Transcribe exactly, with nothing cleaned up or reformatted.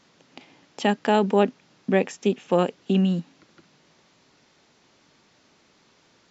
Chaka bought Breadsticks for Emil